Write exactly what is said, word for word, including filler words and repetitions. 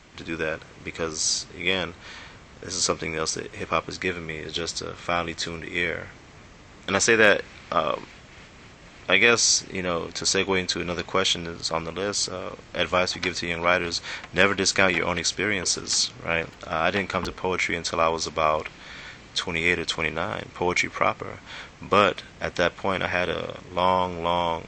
to do that, because again, this is something else that hip hop has given me, is just a finely tuned ear. And I say that, um, I guess, you know, to segue into another question that's on the list, uh, advice we give to young writers: never discount your own experiences, right? Uh, I didn't come to poetry until I was about twenty-eight or twenty-nine, poetry proper. But at that point, I had a long, long